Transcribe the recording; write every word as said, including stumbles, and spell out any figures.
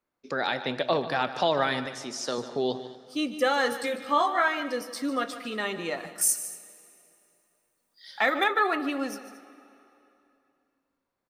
I think, oh god, Paul Ryan thinks he's so cool. He does, dude. Paul Ryan does too much P ninety X. I remember when he was...